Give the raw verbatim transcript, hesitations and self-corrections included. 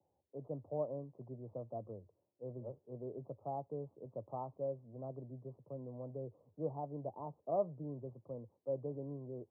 it's important to give yourself that break. If it's, if it's a practice, it's a process. You're not going to be disciplined in one day. You're having the act of being disciplined, but it doesn't mean you're